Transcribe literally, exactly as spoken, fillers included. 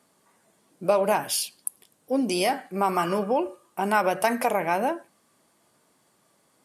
Veuràs. Un dia Mama Núvol anava tan carregada